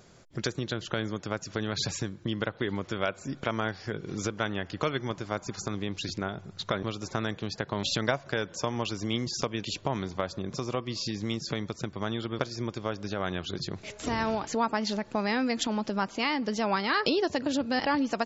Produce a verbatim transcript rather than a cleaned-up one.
Uczestniczę w szkoleniu z motywacji, ponieważ czasem mi brakuje motywacji. W ramach zebrania jakiejkolwiek motywacji postanowiłem przyjść na szkolenie. Może dostanę jakąś taką ściągawkę, co może zmienić w sobie, jakiś pomysł właśnie, co zrobić i zmienić w swoim postępowaniu, żeby bardziej zmotywować do działania w życiu. Chcę złapać, że tak powiem, większą motywację do działania i do tego, żeby realizować